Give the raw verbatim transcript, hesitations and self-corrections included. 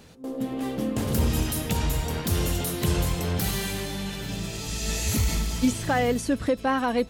Israël se prépare à répondre